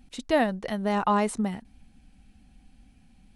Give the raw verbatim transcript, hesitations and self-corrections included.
She turned and their eyes met.